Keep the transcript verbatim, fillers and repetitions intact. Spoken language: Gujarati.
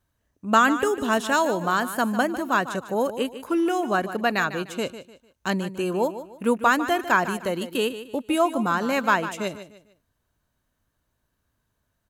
બાન્ટુ ભાષાઓમાં સંબંધવાચકો એક ખુલ્લો વર્ગ બનાવે છે, અને તેઓ રૂપાંતરકારી તરીકે ઉપયોગમાં લેવાય છે.